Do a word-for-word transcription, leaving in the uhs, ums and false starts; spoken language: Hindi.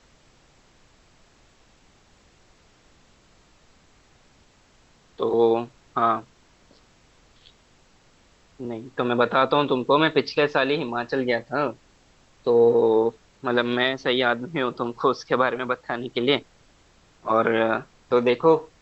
तो हाँ, नहीं तो मैं बताता हूँ तुमको, मैं पिछले साल ही हिमाचल गया था। तो मतलब मैं सही आदमी हूँ तुमको उसके बारे में बताने के लिए। और अ, तो देखो,